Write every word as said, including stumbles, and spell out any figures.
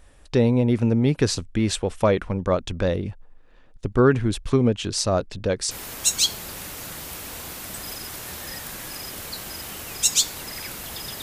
Sting and even the meekest of beasts will fight when brought to bay. The bird whose plumage is sought to deck